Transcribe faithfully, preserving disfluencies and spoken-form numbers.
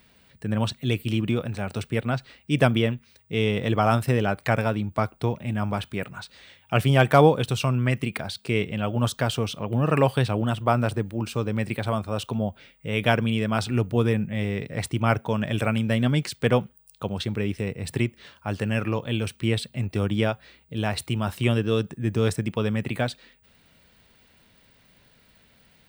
tendremos el equilibrio entre las dos piernas y también eh, el balance de la carga de impacto en ambas piernas. Al fin y al cabo, estos son métricas que en algunos casos, algunos relojes, algunas bandas de pulso de métricas avanzadas como eh, Garmin y demás lo pueden eh, estimar con el Running Dynamics, pero como siempre dice Street, al tenerlo en los pies, en teoría, la estimación de todo, de todo este tipo de métricas